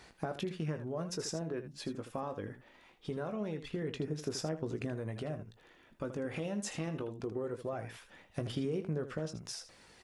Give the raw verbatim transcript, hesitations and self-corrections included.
After he had once ascended to the Father, he not only appeared to his disciples again and again, but their hands handled the word of life, and he ate in their presence.